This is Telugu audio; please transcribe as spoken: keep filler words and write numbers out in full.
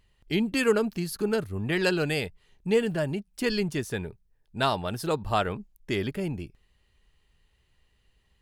ఇంటి రుణం తీసుకున్న రెండేళ్లలోనే నేను దాన్ని చెల్లించేసాను, నా మనసులో భారం తేలికైంది.